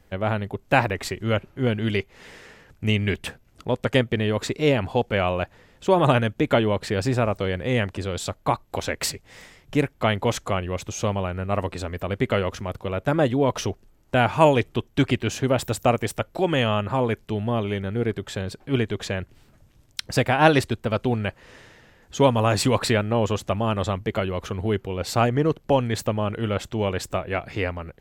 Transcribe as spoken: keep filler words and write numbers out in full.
vähän niin kuin tähdeksi yön, yön yli, niin nyt. Lotta Kemppinen juoksi E M-hopealle, suomalainen pikajuoksija sisäratojen E M-kisoissa kakkoseksi. Kirkkain koskaan juostu suomalainen arvokisamitali pikajuoksumatkoilla. Ja tämä juoksu, tämä hallittu tykitys hyvästä startista komeaan hallittuun maalilinjan ylitykseen sekä ällistyttävä tunne suomalaisjuoksijan noususta maanosan pikajuoksun huipulle sai minut ponnistamaan ylös tuolista ja hieman